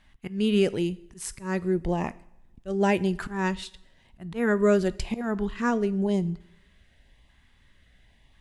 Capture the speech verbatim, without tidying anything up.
Immediately, the sky grew black, the lightning crashed, and there arose a terrible howling wind.